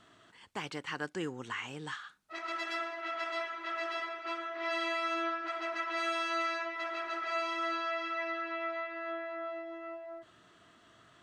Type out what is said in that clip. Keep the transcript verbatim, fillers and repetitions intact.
带着他的队伍来了。